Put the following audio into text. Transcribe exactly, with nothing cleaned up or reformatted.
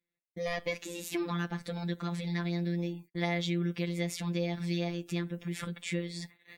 La perquisition dans l'appartement de Corville n'a rien donné. La géolocalisation des R V a été un peu plus fructueuse.